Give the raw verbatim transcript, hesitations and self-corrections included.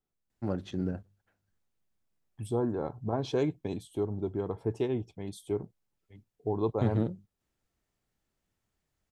var içinde. Güzel ya. Ben şeye gitmeyi istiyorum bir de bir ara. Fethiye'ye gitmeyi istiyorum. Orada da Hı hem hı.